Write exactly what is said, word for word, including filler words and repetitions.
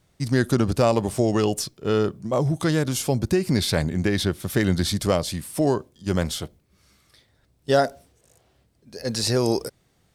niet meer kunnen betalen bijvoorbeeld. Uh, maar hoe kan jij dus van betekenis zijn in deze vervelende situatie voor je mensen? Ja, het is heel